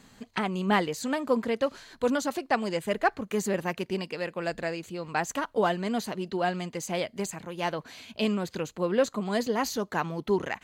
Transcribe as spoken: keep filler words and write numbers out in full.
animales. Una en concreto pues nos afecta muy de cerca porque es verdad que tiene que ver con la tradición vasca, o al menos habitualmente se haya desarrollado en nuestros pueblos, como es la socamuturra.